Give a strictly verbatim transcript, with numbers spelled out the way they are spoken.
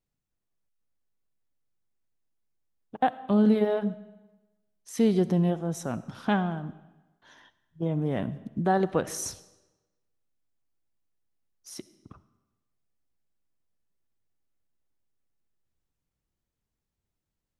Ah, un día. Sí, yo tenía razón. Ja, bien, bien. Dale pues. Sí.